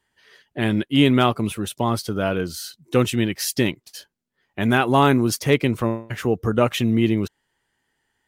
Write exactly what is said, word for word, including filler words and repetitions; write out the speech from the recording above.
And Ian Malcolm's response to that is, "Don't you mean extinct?" And that line was taken from an actual production meeting with